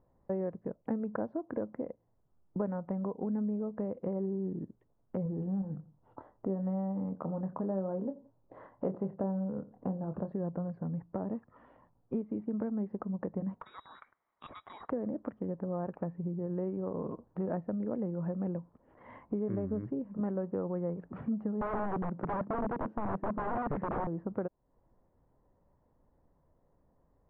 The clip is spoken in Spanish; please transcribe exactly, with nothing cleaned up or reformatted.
divertido. En mi caso, creo que, bueno, tengo un amigo que él, él tiene como una escuela de baile. Él sí está en, en la otra ciudad donde son mis padres. Y sí, siempre me dice como que tienes que venir porque yo te voy a dar clases. Y yo le digo, yo a ese amigo le digo gemelo. Y yo le digo, Ujú. sí, gemelo, yo voy a ir. Yo voy a venir, pero no te aviso, pero